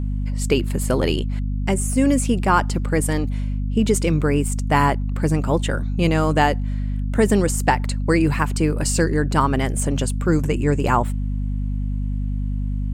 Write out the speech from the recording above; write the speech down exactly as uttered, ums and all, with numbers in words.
state facility. As soon as he got to prison, he just embraced that prison culture, you know, that prison respect where you have to assert your dominance and just prove that you're the alpha.